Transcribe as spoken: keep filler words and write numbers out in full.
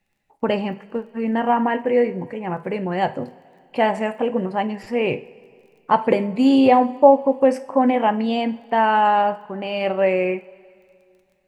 Por ejemplo, pues hay una rama del periodismo que se llama periodismo de datos, que hace hasta algunos años se aprendía un poco pues con herramientas, con R,